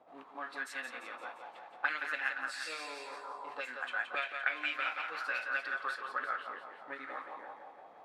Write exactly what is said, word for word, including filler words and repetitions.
more to insane the video, but I don't know if it happens, so it doesn't touch much, but I will leave, uh, I'll post a, another post for maybe one video.